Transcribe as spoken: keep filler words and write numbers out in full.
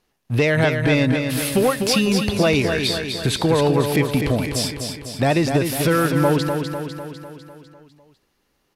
There have been fourteen players to score over fifty points. That is the third most